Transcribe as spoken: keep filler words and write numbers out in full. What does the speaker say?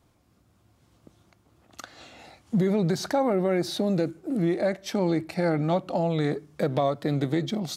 We will discover very soon that we actually care not only about individuals